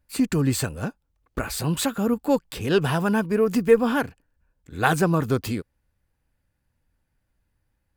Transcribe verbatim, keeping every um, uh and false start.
सिटोलीसँग प्रशंसकहरूको खेलभावना विरोधी व्यवहार लाजमर्दो थियो।